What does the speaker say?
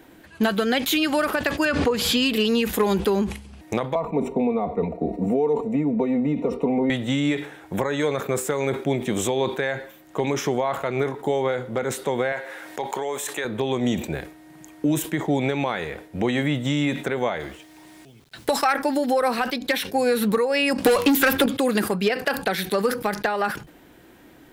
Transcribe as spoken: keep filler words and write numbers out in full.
На Донеччині ворог атакує по всій лінії фронту. На Бахмутському напрямку ворог вів бойові та штурмові дії в районах населених пунктів Золоте, Комишуваха, Ниркове, Берестове, Покровське, Доломітне. Успіху немає, бойові дії тривають. По Харкову ворог гатить тяжкою зброєю по інфраструктурних об'єктах та житлових кварталах.